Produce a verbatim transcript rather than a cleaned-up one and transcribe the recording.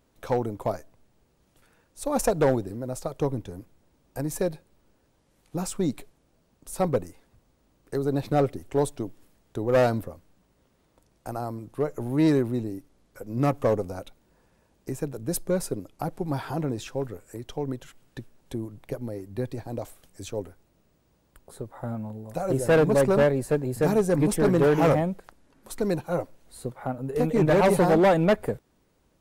cold and quiet. So I sat down with him and I started talking to him, and he said, last week somebody, it was a nationality close to, to where I am from, and I'm re really, really not proud of that. He said that this person, I put my hand on his shoulder and he told me to, to, to get my dirty hand off his shoulder. Subhanallah. He said it Muslim, like that. He said, he said, that is a Muslim in Haram. Hand? Muslim in Haram. Subhanallah. In, in the house of Allah in Mecca.